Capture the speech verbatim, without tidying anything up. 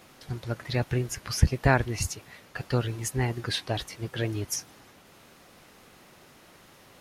Но благодаря принципу солидарности, который не знает государственных границ.